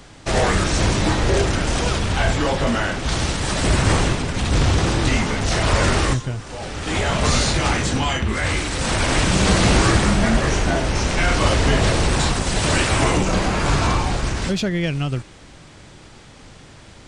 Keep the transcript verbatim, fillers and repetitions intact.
At your command. Demon shadow. Okay. The Emperor guides my blade. Ever vigilant. I wish I could get another